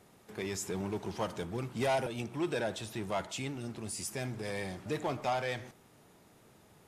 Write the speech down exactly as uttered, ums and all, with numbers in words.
că este un lucru foarte bun, iar includerea acestui vaccin într-un sistem de decontare